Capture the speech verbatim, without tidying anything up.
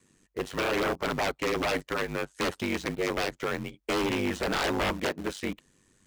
It's very open about gay life during the fifties and gay life during the eighties, and I love getting to see